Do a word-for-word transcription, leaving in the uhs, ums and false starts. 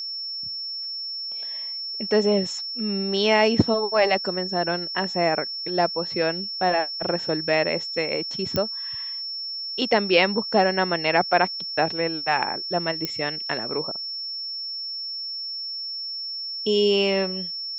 Entonces, Mia y su abuela comenzaron a hacer la poción para resolver este hechizo y también buscaron una manera para quitarle la, la maldición a la bruja. Y